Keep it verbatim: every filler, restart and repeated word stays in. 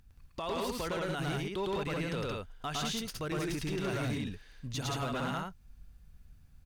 पाऊस पडत नाही तोपर्यंत अशीच परिस्थिती राहील. जहाबना